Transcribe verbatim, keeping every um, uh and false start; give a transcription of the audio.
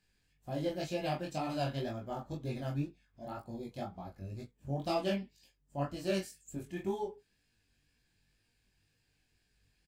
Pfizer का share यहाँ पे चार हजार के लेवल पर, आप खुद देखना भी और आप कहोगे क्या बात कर रहे थे। Four thousand forty six fifty to